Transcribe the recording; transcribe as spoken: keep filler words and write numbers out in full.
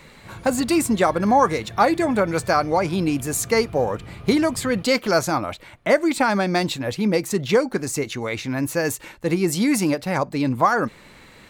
Has a decent job in a mortgage. I don't understand why he needs a skateboard. He looks ridiculous on it. Every time I mention it, he makes a joke of the situation and says that he is using it to help the environment.